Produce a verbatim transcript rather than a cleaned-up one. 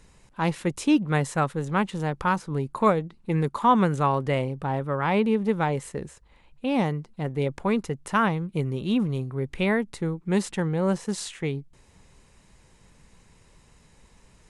I fatigued myself as much as I possibly could in the commons all day by a variety of devices, and, at the appointed time in the evening, repaired to Mister Millis's street.